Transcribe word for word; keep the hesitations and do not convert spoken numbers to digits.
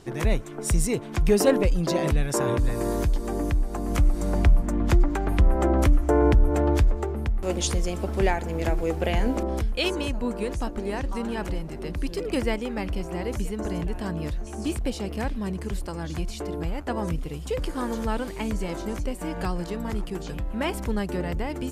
ederek sizi güzel ve ince ellere sahiplendirdik. Сегодняшний день популярный мировой бренд. Amy bugün popüler dünya brendidir. Bütün güzellik merkezleri bizim brendi tanıyır. Biz peşəkar manikür ustaları yetiştirmeye devam edirik. Çünkü hanımların en zəif nöqtəsi qalıcı manikürdür. Məhz buna görə də biz